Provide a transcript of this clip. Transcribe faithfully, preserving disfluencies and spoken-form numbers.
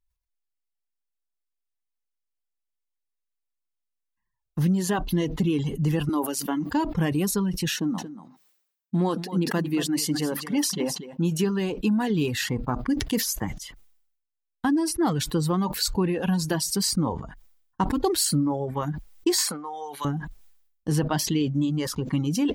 Внезапная трель дверного звонка прорезала тишину. Мод неподвижно сидела в кресле, не делая и малейшей попытки встать. Она знала, что звонок вскоре раздастся снова, а потом снова и снова. За последние несколько недель